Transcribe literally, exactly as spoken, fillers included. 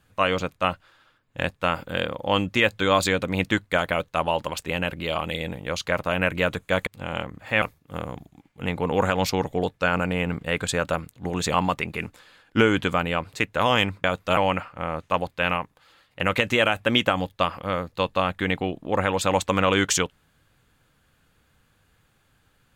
tajus, että, että on tiettyjä asioita, mihin tykkää käyttää valtavasti energiaa, niin jos kerta energiaa tykkää he, niin kuin urheilun suurkuluttajana, niin eikö sieltä luulisi ammatinkin löytyvän. Ja sitten hain käyttää on tavoitteena, en oikein tiedä, että mitä, mutta tota, kyllä niin kuin urheiluselostaminen oli yksi juttu.